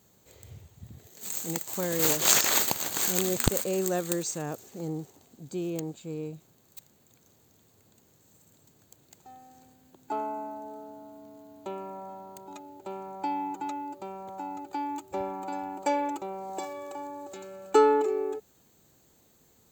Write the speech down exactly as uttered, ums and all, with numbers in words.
in Aquarius. And with the A levers up in D and G.